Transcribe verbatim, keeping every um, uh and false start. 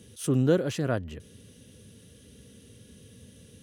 सुंदर अशें राज्य.